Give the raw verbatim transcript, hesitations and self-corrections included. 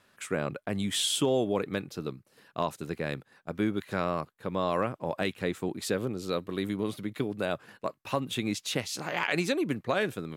round, and you saw what it meant to them after the game. Abubakar Kamara, or A K forty-seven, as I believe he wants to be called now, like punching his chest, and he's only been playing for them